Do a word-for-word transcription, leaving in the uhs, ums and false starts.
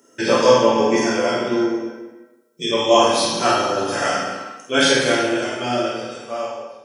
يتقرب بها العبد إلى الله سبحانه وتعالى. لا شك أن الأعمال تتفاوت